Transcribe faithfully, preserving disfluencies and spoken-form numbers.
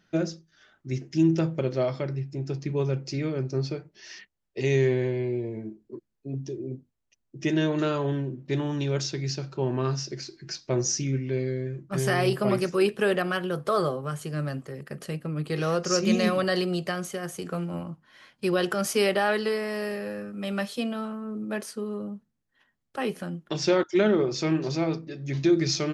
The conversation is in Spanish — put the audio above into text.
distintas para trabajar distintos tipos de archivos, entonces eh, tiene, una, un, tiene un universo quizás como más ex, expansible. O sea, ahí como que podéis programarlo todo, básicamente, ¿cachai? Como que lo otro sí. tiene una limitancia así como igual considerable, me imagino, versus Python. O sea, claro, son, o sea, yo creo que son